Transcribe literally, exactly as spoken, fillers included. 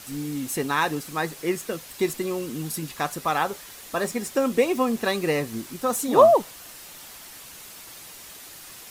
de cenários, mas eles, que eles têm um, um sindicato separado, parece que eles também vão entrar em greve. Então assim, uh! ó...